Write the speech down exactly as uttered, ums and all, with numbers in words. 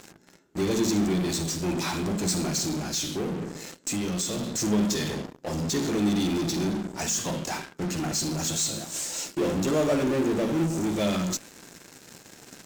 네 가지 징조에 대해서 두 번 반복해서 말씀을 하시고 뒤이어서 두 번째로 언제 그런 일이 있는지는 알 수가 없다. 그렇게 말씀을 하셨어요. 이 언제와 관련된 대답은 우리가